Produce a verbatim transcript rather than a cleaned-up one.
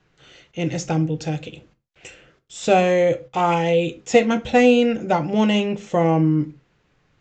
in Istanbul, Turkey. So I take my plane that morning from